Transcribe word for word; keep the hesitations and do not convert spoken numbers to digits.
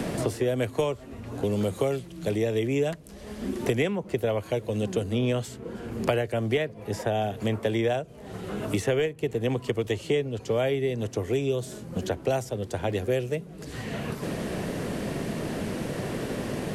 Sociedad mejor, con una mejor calidad de vida. Tenemos que trabajar con nuestros niños para cambiar esa mentalidad y saber que tenemos que proteger nuestro aire, nuestros ríos, nuestras plazas, nuestras áreas verdes.